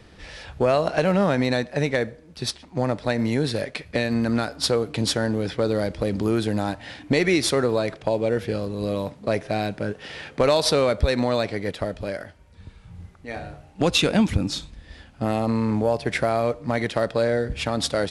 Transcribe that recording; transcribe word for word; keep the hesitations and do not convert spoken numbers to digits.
Well, I don't know. I mean, I, I think I just want to play music, and I'm not so concerned with whether I play blues or not. Maybe sort of like Paul Butterfield, a little like that, but but also I play more like a guitar player. Yeah. What's your influence? Um, Walter Trout, my guitar player, Sean Starsky.